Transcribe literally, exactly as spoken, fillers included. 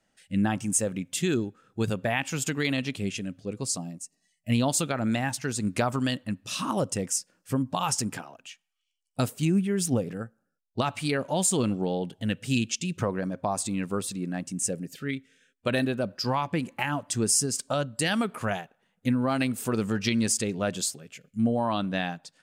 in nineteen seventy-two with a bachelor's degree in education and political science, and he also got a master's in government and politics from Boston College. A few years later, LaPierre also enrolled in a P H D program at Boston University in nineteen seventy-three, but ended up dropping out to assist a Democrat in running for the Virginia state legislature. More on that